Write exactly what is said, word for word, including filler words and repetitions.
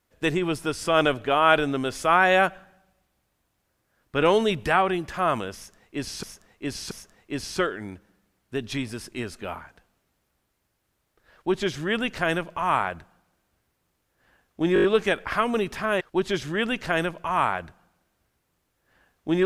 that he was the Son of God and the Messiah, but only doubting Thomas is, is, is certain that Jesus is God. Which is really kind of odd. When you look at how many times, which is really kind of odd.